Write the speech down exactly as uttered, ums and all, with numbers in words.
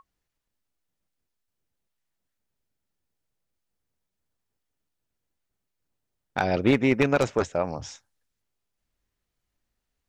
A ver, di, di, di una respuesta, vamos.